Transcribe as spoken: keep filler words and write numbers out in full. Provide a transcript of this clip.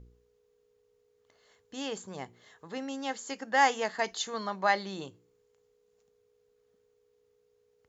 Песня «Вы меня всегда я хочу на Бали».